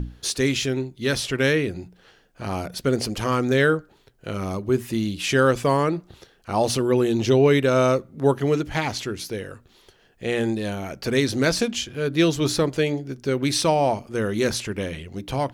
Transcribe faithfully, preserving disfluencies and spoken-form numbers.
station yesterday and uh, spending some time there uh, with the Share-a-thon. I also really enjoyed uh, working with the pastors there. And uh, today's message uh, deals with something that uh, we saw there yesterday. We talked